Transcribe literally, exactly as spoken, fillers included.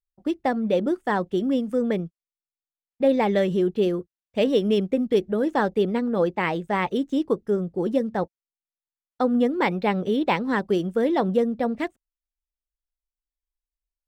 quyết tâm để bước vào kỷ nguyên vương mình. Đây là lời hiệu triệu, thể hiện niềm tin tuyệt đối vào tiềm năng nội tại và ý chí quật cường của dân tộc. Ông nhấn mạnh rằng ý đảng hòa quyện với lòng dân trong khắc